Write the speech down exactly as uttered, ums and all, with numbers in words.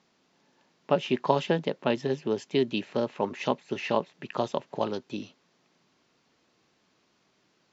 but she cautioned that prices will still differ from shops to shops because of quality